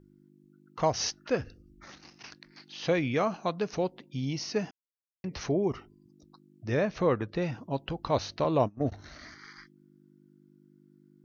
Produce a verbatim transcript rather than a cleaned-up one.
kaste. Søya hadde fått i seg et fôr. Det førte til at hun kastet lammo.